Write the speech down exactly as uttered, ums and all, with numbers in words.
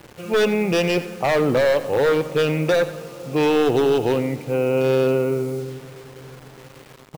Wenn denn ist aller Orten das Sohn kennt.